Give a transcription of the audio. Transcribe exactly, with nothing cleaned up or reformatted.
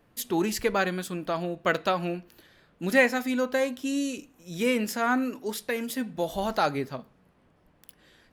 Stories के बारे में सुनता हूँ, पढ़ता हूँ, मुझे ऐसा फील होता है कि ये इंसान उस टाइम से बहुत आगे था।